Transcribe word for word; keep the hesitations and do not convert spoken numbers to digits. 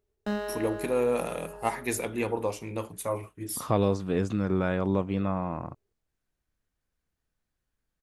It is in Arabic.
ولو كده هحجز قبليها برضه عشان ناخد سعر رخيص. خلاص بإذن الله، يلا بينا.